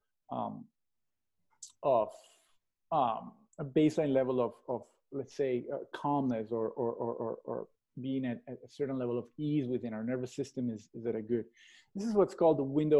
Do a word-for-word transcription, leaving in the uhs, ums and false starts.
um, of um, a baseline level of, of let's say, uh, calmness or, or, or, or being at, at a certain level of ease within our nervous system is, is at a good. This is what's called the window